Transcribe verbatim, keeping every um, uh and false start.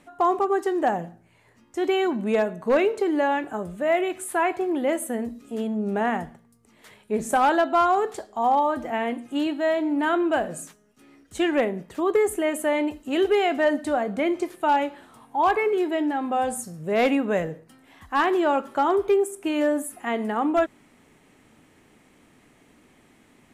Pompa Majumdar. Today we are going to learn a very exciting lesson in math. It's all about odd and even numbers. Children, through this lesson, you'll be able to identify odd and even numbers very well, and your counting skills and number